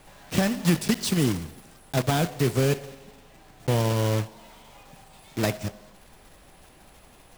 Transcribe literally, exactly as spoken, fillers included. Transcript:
Can you teach me about the word for like